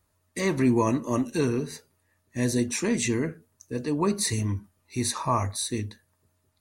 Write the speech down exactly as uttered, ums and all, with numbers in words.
"Everyone on Earth has a treasure that awaits him," his heart said.